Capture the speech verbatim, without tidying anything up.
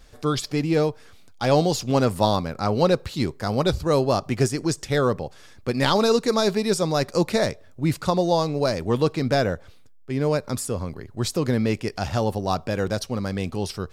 First video, I almost want to vomit. I want to puke. I want to throw up because it was terrible. But now when I look at my videos, I'm like, okay, we've come a long way. We're looking better. But you know what? I'm still hungry. We're still going to make it a hell of a lot better. That's one of my main goals for